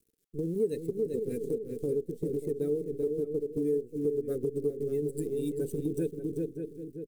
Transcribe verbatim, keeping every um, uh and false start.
No nie da się, nie da się teoretycznie by się dało, dało, to kosztuje bardzo dużo pieniędzy i nasz budżet, budżet, budżet, budżet.